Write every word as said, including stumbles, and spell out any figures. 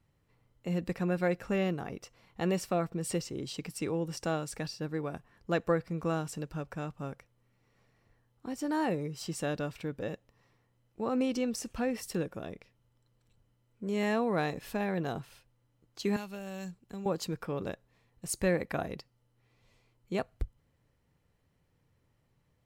It had become a very clear night, and this far from a city she could see all the stars scattered everywhere, like broken glass in a pub car park. "I dunno," she said after a bit. "What are mediums supposed to look like?" "Yeah, all right, fair enough. Do you have a, a whatchamacallit, a spirit guide?" "Yep."